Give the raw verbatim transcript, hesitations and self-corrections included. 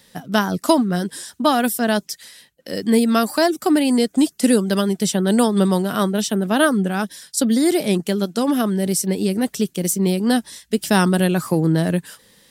välkommen. Bara för att när man själv kommer in i ett nytt rum där man inte känner någon men många andra känner varandra, så blir det enkelt att de hamnar i sina egna klickar, i sina egna bekväma relationer.